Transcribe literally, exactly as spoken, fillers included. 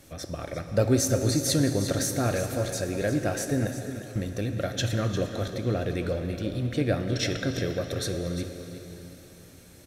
La sbarra. Da questa posizione contrastare la forza di gravità stendendo leggermente le braccia fino al blocco articolare dei gomiti, impiegando circa tre o quattro secondi.